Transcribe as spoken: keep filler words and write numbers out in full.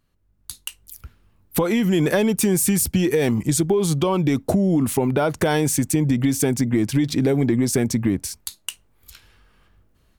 For evening, anything six p m, e suppose don dey cool from that kind sixteen degrees centigrade reach eleven degrees centigrade.